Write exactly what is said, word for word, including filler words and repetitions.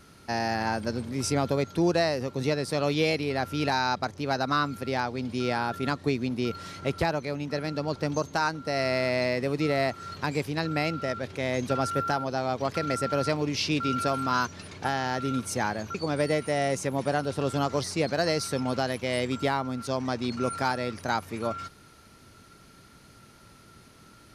Eh, da tantissime autovetture, considerate solo ieri la fila partiva da Manfria quindi a, fino a qui, quindi è chiaro che è un intervento molto importante, devo dire anche finalmente, perché insomma aspettavamo da qualche mese, però siamo riusciti insomma eh, ad iniziare. Come vedete stiamo operando solo su una corsia per adesso, in modo tale che evitiamo insomma di bloccare il traffico.